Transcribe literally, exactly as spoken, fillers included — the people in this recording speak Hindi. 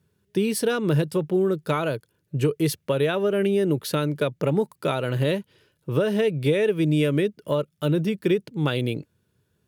तीसरा महत्वपूर्ण कारक जो इस पर्यावरणीय नुकसान का प्रमुख कारण है, वह है गैर विनियमित और अनधिकृत माइनिंग।